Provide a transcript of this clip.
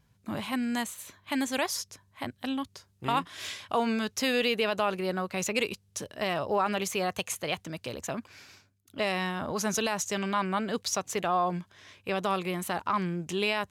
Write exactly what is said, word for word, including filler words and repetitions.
hennes, hennes röst hen, eller något. Mm. Ja, om Turid, Eva Dahlgren och Kajsa Grytt eh, och analysera texter jättemycket liksom. Eh, och sen så läste jag någon annan uppsats idag om Eva Dahlgrens så här andliga